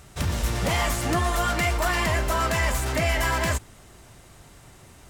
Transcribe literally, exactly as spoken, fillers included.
Desnudo mi cuerpo, vestida de